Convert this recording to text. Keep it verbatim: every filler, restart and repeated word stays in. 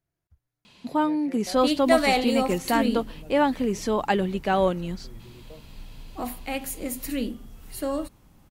Juan Crisóstomo sostiene que el santo evangelizó a los licaonios. Of x is three. So